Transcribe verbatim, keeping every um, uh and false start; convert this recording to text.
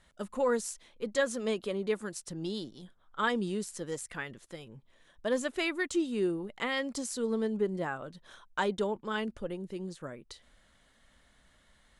Of course, it doesn't make any difference to me. I'm used to this kind of thing. But as a favor to you and to Suleiman bin Daud, I don't mind putting things right.